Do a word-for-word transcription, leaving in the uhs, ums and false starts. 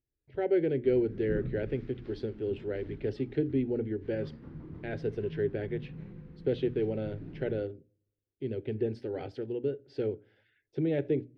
Probably going to go with Derek here. I think fifty percent feels right because he could be one of your best assets in a trade package, especially if they want to try to, you know, condense the roster a little bit. So to me, I think